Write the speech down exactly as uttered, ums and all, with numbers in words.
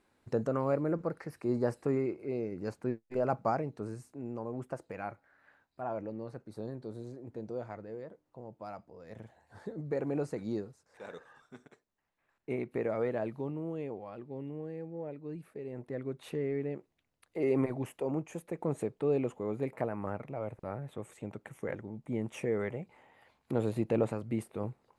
Intento no vérmelo porque es que ya estoy, eh, ya estoy a la par, entonces no me gusta esperar para ver los nuevos episodios, entonces intento dejar de ver como para poder vérmelos seguidos. Claro. Eh, pero a ver, algo nuevo, algo nuevo, algo diferente, algo chévere. Eh, me gustó mucho este concepto de los juegos del calamar, la verdad, eso siento que fue algo bien chévere. No sé si te los has visto.